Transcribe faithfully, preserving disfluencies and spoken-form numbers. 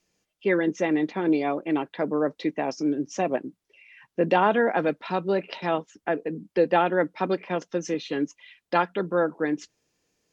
here in San Antonio in October of two thousand seven. The daughter of a public health, uh, the daughter of public health physicians, Doctor Berggren,